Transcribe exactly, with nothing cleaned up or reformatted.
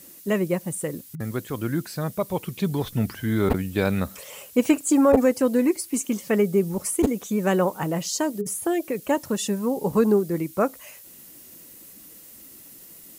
La Vega Facel. Une voiture de luxe, hein, pas pour toutes les bourses non plus, euh, Yann. Effectivement, une voiture de luxe puisqu'il fallait débourser l'équivalent à l'achat de cinq quatre chevaux Renault de l'époque.